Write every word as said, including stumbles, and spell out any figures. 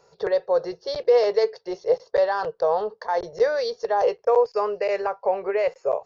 tre pozitive elektis Esperanton kaj ĝuis la etoson de la kongreso.